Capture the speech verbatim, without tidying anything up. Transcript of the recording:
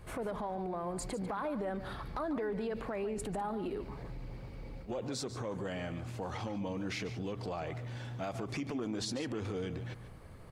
for the home loans to buy them under the appraised value. What does a program for home ownership look like uh, for people in this neighborhood